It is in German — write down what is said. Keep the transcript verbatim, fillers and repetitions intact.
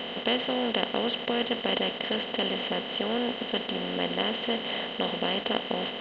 Verbesserung der Ausbeute bei der Kristallisation wird die Melasse noch weiter aufpoliert.